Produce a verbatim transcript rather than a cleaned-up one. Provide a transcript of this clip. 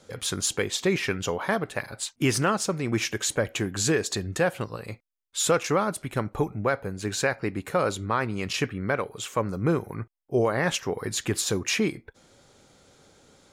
and space stations or habitats is not something we should expect to exist indefinitely. Such rods become potent weapons exactly because mining and shipping metals from the moon or asteroids gets so cheap.